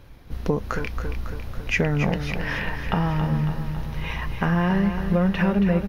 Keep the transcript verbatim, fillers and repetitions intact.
book journal. Um, I learned how to make